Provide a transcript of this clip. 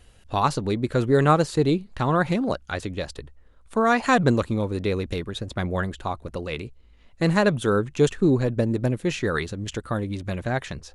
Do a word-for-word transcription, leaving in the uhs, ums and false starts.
Possibly because we are not a city, town, or hamlet, I suggested, for I had been looking over the daily paper since my morning's talk with the lady, and had observed just who had been the beneficiaries of Mister Carnegie's benefactions.